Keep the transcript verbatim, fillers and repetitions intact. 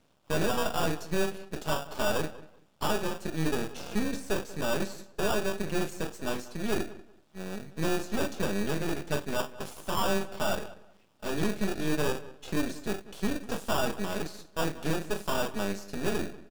Whenever I take the top cloud, I get to either choose sexy ice, or I get to give sexy ice to you. It's your turn. You're going to be taking up the five cloud. And you can either choose to keep the five nice, or give the five nice to you.